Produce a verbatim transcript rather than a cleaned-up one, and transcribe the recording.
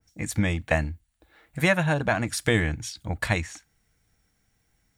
It's me, Ben. Have you ever heard about an experience or case